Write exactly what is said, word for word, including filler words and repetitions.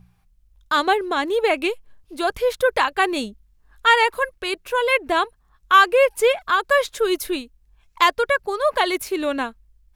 আমার মানিব্যাগে যথেষ্ট টাকা নেই, আর এখন পেট্রোলের দাম আগের চেয়ে আকাশ ছুঁই ছুঁই। এতটা কোনোকালে ছিল না।